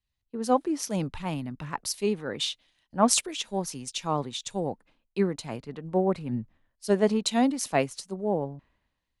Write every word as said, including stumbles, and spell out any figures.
He was obviously in pain and perhaps feverish, and Ostrich Horsey's childish talk irritated and bored him, so that he turned his face to the wall.